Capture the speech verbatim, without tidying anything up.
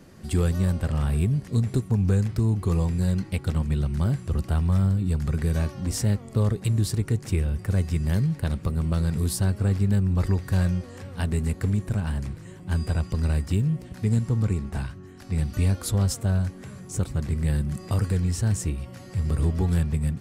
Tujuannya antara lain untuk membantu golongan ekonomi lemah, terutama yang bergerak di sektor industri kecil kerajinan, karena pengembangan usaha kerajinan memerlukan adanya kemitraan antara pengrajin dengan pemerintah, dengan pihak swasta, serta dengan organisasi yang berhubungan dengan